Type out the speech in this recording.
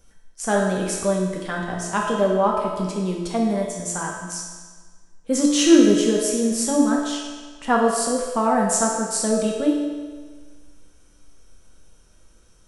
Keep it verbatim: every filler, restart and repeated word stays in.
suddenly exclaimed the Countess, after their walk had continued ten minutes in silence. "Is it true that you have seen so much, traveled so far, and suffered so deeply?"